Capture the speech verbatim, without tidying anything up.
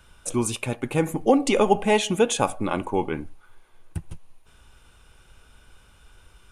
Arbeitslosigkeit bekämpfen und die europäischen Wirtschaften ankurbeln.